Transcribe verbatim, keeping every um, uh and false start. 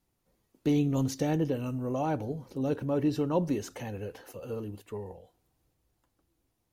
Being non-standard and unreliable, the locomotives were an obvious candidate for early withdrawal.